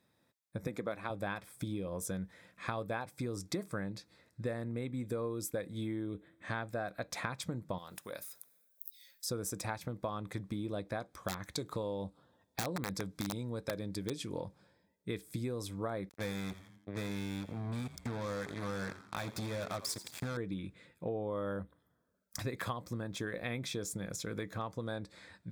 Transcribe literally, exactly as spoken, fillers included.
And think about how that feels and how that feels different than maybe those that you have that attachment bond with. So this attachment bond could be like that practical element of being with that individual. It feels right. They they meet your your idea of security, or they complement your anxiousness, or they complement